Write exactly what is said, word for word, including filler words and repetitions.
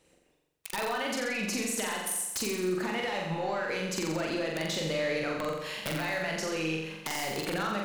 I wanted to read two stats to kind of dive more into what you had mentioned there, you know, both environmentally and economically.